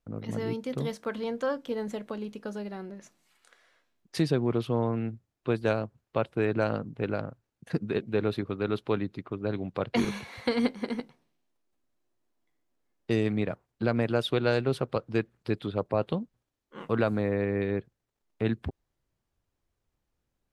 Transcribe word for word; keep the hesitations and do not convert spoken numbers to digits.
Ese Normalito. veintitrés por ciento quieren ser políticos de grandes. Sí, seguro son pues ya parte de la, de la, de, de los hijos de los políticos de algún partido. Eh, mira, lamer la suela de los zapa- de, de tu zapato o lamer el